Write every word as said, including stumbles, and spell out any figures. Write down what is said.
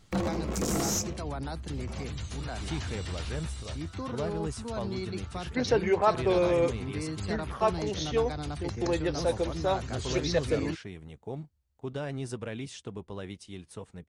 Plus à du rap euh, ultra conscient, on pourrait dire ça comme ça, sur certaines. Куда они забрались, чтобы половить Ельцов на